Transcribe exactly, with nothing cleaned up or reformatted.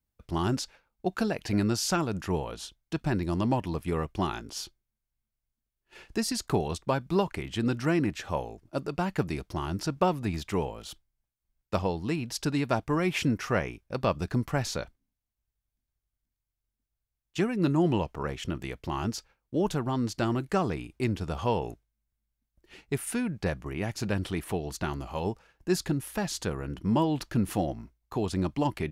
appliance or collecting in the salad drawers, depending on the model of your appliance. This is caused by blockage in the drainage hole at the back of the appliance above these drawers. The hole leads to the evaporation tray above the compressor. During the normal operation of the appliance, water runs down a gully into the hole. If food debris accidentally falls down the hole, this can fester and mold conform, causing a blockage